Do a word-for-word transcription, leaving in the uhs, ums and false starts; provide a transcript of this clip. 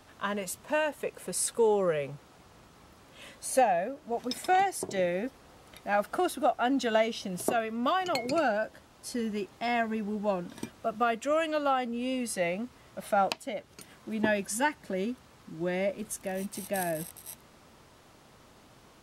and it's perfect for scoring. So what we first do, now of course we've got undulation, so it might not work to the area we want, but by drawing a line using a felt tip, we know exactly where it's going to go.